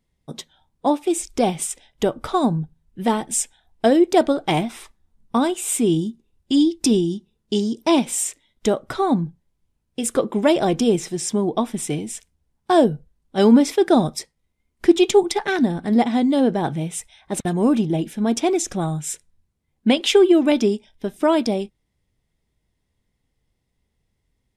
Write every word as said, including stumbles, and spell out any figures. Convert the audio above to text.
office desk dot com. That's O F F I C E D E S dot com. It's got great ideas for small offices. Oh, I almost forgot. Could you talk to Anna and let her know about this, as I'm already late for my tennis class? Make sure you're ready for Friday.